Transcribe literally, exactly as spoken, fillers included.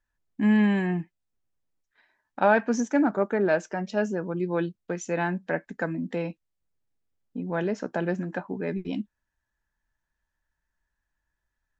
Mm. Ay, pues es que me acuerdo que las canchas de voleibol pues eran prácticamente iguales o tal vez nunca jugué bien.